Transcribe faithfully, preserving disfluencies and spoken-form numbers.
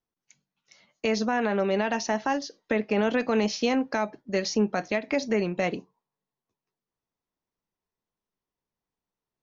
Es van anomenar acèfals perquè no reconeixien cap dels cinc patriarques de l'imperi.